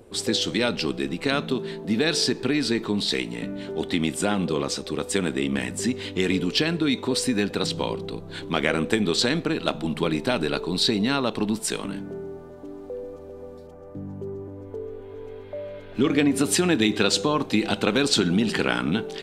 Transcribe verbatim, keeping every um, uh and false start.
Lo stesso viaggio ho dedicato diverse prese e consegne, ottimizzando la saturazione dei mezzi e riducendo i costi del trasporto, ma garantendo sempre la puntualità della consegna alla produzione. L'organizzazione dei trasporti attraverso il Milk Run